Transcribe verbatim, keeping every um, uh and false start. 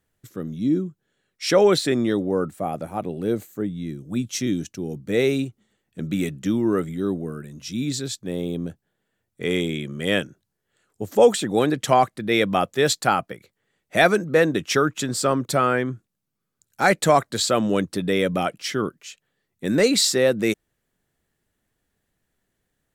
from you. Show us in your word, Father, how to live for you. We choose to obey and be a doer of your word. In Jesus' name, amen. Well, folks, are going to talk today about this topic. Haven't been to church in some time? I talked to someone today about church, and they said they